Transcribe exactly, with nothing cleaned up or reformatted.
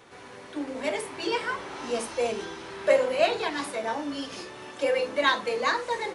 Tu mujer es vieja y estéril, pero de ella nacerá un hijo, que vendrá delante del